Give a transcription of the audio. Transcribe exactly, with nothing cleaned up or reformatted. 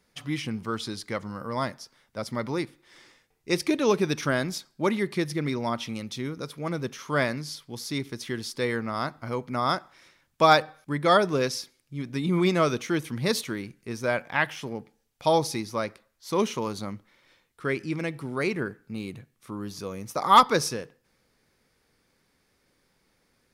contribution versus government reliance. That's my belief. It's good to look at the trends. What are your kids going to be launching into? That's one of the trends. We'll see if it's here to stay or not. I hope not. But regardless, you, the, we know the truth from history is that actual policies like socialism create even a greater need for resilience. The opposite